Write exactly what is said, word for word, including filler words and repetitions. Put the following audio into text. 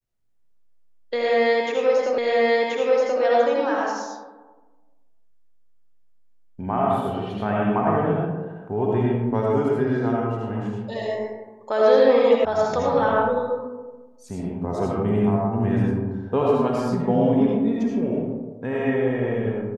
É, deixa eu ver se eu, é, deixa eu ver se eu vi ela foi em março. Março, a gente tá em maio, né? Pô, tem quase dois meses já praticamente. É, quase dois meses, já passa tão rápido. Sim, passa bem rápido mesmo. Nossa, mas que bom. E, e, tipo, é,